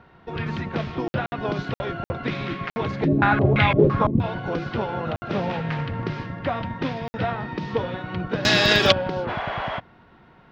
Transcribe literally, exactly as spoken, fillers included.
Si capturado estoy por ti, pues que la luna busco poco el corazón, capturado entero.